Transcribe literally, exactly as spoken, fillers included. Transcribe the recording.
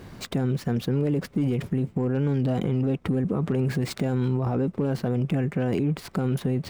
System Samsung Galaxy Z flip four run on the Android twelve operating system. وهذا पूरा seventy Ultra. It comes with